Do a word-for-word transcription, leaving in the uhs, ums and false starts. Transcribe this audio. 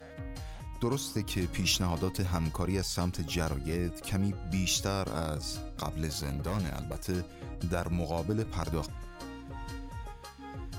درسته که پیشنهادات همکاری از سمت جراید کمی بیشتر از قبل زندانه، البته در مقابل پرداخت